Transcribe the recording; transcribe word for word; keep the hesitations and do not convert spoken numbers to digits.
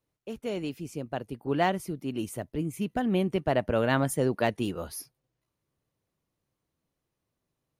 Este edificio en particular se utiliza principalmente para programas educativos.